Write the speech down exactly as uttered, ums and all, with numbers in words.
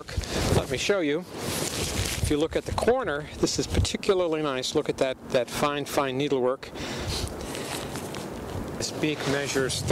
Let me show you. If you look at the corner, this is particularly nice. Look at that, that fine, fine needlework. This beak measures